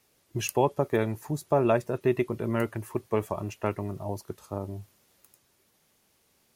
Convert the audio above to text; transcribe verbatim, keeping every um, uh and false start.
Im Sportpark werden Fußball-, Leichtathletik- und American-Football-Veranstaltungen ausgetragen.